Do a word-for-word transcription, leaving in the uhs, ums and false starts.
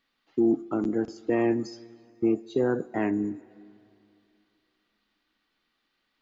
who understands nature and